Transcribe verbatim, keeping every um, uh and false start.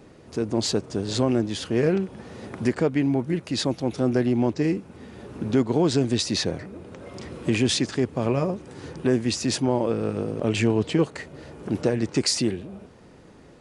Dans cette zone industrielle, des cabines mobiles qui sont en train d'alimenter de gros investisseurs. Et je citerai par là l'investissement euh, algéro-turc, les textiles.